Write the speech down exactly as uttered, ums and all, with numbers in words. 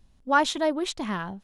Why should I wish to have?